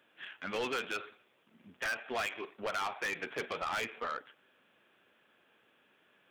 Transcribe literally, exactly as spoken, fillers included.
And those are just, that's like what I'll say the tip of the iceberg.